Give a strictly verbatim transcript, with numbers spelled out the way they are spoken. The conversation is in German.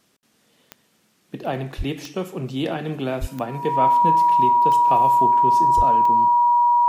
Mit einem Klebstoff und je einem Glas Wein bewaffnet klebt das Paar Fotos ins Album.